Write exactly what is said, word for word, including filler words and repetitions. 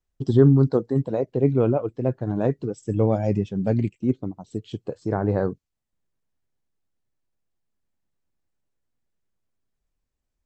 جيم، وانت قلت لي انت لعبت رجل ولا لا، قلت لك انا لعبت بس اللي هو عادي عشان بجري كتير، فما حسيتش التأثير عليها قوي.